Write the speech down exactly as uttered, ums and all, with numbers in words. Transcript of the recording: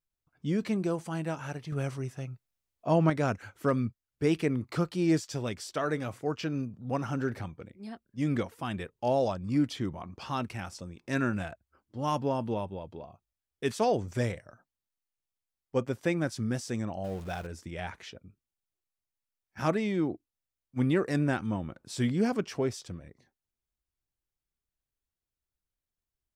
You can go find out how to do everything. Oh my God. From baking cookies to like starting a Fortune one hundred company. Yep. You can go find it all on YouTube, on podcasts, on the internet, blah, blah, blah, blah, blah. It's all there. But the thing that's missing in all of that is the action. How do you, when you're in that moment, so you have a choice to make.